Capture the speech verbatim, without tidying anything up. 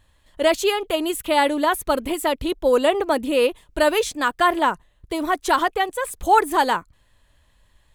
Russian tennis खेळाडूला स्पर्धेसाठी पोलंडमध्ये प्रवेश नाकारला तेव्हा चाहत्यांचा स्फोट झाला.